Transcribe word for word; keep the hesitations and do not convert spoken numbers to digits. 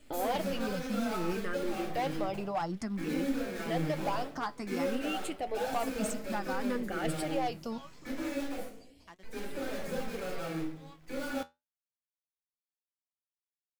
ಆರು ತಿಂಗಳ ಹಿಂದೆ ನಾನು ರಿಟರ್ನ್ ಮಾಡಿರೋ ಐಟಮ್ಗೆ ನನ್ನ ಬ್ಯಾಂಕ್ ಖಾತೆಗೆ ಅನಿರೀಕ್ಷಿತ ಮರುಪಾವತಿ ಸಿಕ್ಕಿದಾಗ ನಂಗೆ ಆಶ್ಚರ್ಯ ಆಯಿತು.